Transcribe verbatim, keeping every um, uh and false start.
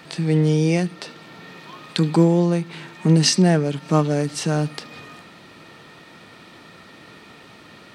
Viņi iet, tu guli, un es nevaru pavaicāt.